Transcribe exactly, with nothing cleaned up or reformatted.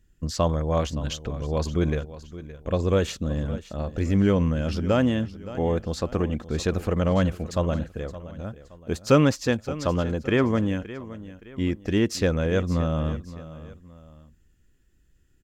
Самое важное, чтобы у вас были прозрачные, приземленные ожидания по этому сотруднику. То есть это формирование функциональных требований. Да? То есть ценности, функциональные требования. И третье, наверное,